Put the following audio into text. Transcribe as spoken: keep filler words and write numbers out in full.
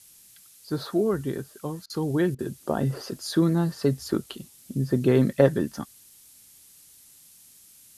The sword is also wielded by Setsuna Seizuki in the game Ableton.